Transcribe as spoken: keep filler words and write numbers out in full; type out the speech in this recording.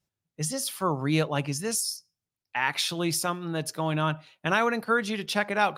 is this for real? Like, is this actually something that's going on? And I would encourage you to check it out.